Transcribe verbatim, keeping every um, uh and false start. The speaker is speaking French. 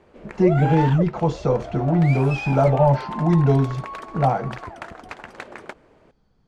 Intégrer Microsoft Windows sous la branche Windows Live.